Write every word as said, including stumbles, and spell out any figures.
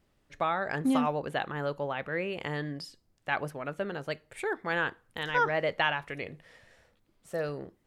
bar and yeah. saw what was at my local library, and that was one of them, and I was like, sure, why not? And huh. I read it that afternoon. So